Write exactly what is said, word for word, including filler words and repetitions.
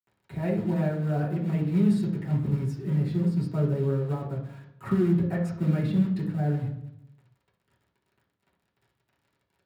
okay, where uh, it made use of the company's initials as though they were a rather crude exclamation declaring